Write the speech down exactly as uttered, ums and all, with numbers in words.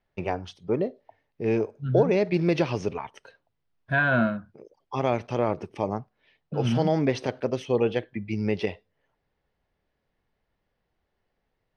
gelmişti böyle. Ee, Hı hı. Oraya bilmece hazırlardık. Ha. Arar tarardık falan. Hı O son hı. on beş dakikada soracak bir bilmece.